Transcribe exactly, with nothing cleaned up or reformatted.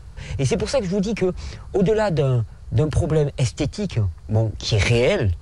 Et c'est pour ça que je vous dis que, au-delà d'un d'un problème esthétique, bon, qui est réel,